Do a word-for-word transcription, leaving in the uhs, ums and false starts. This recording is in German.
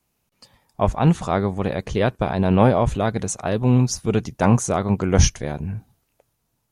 Auf Anfrage wurde erklärt, bei einer Neuauflage des Albums würde die Danksagung gelöscht werden.